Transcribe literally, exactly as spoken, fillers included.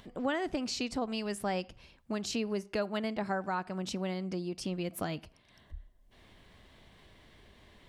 One of the things she told me was like when she was go went into Hard Rock and when she went into U T M B, it's like